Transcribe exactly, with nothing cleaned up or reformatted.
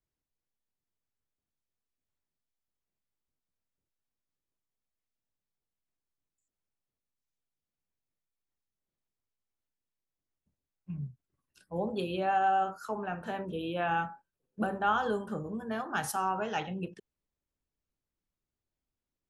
Ủa vậy ờ, không làm thêm vậy ờ, bên đó lương thưởng nếu mà so với lại doanh nghiệp